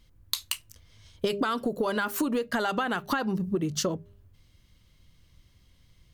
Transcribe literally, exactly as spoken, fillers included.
Ekpankukwo na food wey Calabar and Akwa Ibom people dey chop.